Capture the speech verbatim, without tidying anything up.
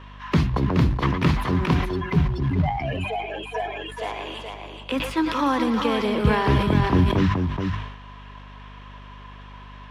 It's important, get it right.